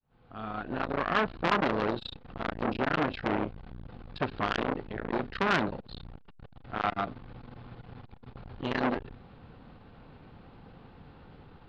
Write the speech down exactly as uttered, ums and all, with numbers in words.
Uh, now, there are formulas uh, in geometry to find area of triangles. Uh, and